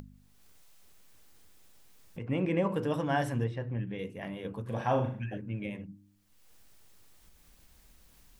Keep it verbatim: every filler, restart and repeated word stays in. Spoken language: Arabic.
اتنين جنيه، وكنت باخد معايا سندوتشات من البيت، يعني كنت بحاول ال اتنين جنيه.